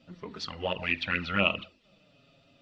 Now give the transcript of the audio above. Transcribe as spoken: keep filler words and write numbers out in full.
and focus on Walt when he turns around.